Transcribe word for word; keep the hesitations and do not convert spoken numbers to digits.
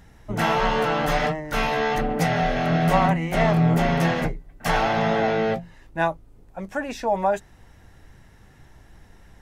Party every day. Now, I'm pretty sure most